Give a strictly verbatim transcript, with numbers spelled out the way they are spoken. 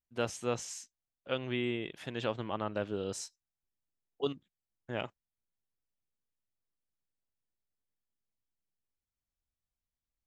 dass das irgendwie, finde ich, auf einem anderen Level ist. Und ja,